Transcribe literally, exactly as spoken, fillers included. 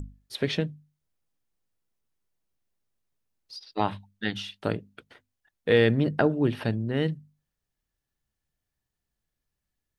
فيكشن. صح ماشي طيب. آه مين أول فنان